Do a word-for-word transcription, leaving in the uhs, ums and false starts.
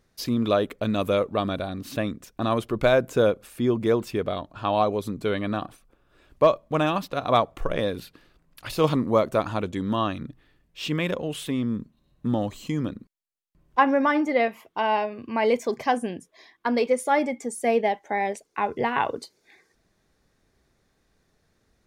seemed like another Ramadan saint, and I was prepared to feel guilty about how I wasn't doing enough. But when I asked her about prayers, I still hadn't worked out how to do mine. She made it all seem more human. I'm reminded of um, my little cousins, and they decided to say their prayers out loud.